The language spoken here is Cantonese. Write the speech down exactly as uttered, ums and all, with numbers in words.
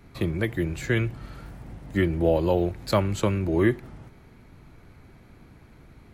田瀝源村源禾路浸信會